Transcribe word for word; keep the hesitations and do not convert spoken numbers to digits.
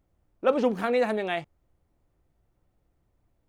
แล้วประชุมครั้งนี้จะทำยังไง